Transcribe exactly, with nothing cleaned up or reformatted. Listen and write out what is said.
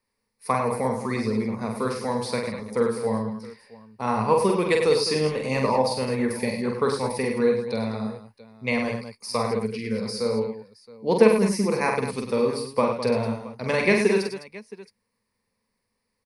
final form Frieza. We don't have first form, second, and third form. Uh, hopefully we'll get those soon, and also your fa your personal favorite uh, Namek Saga Vegeta. So we'll definitely see what happens with those. But uh, I mean, I guess it is.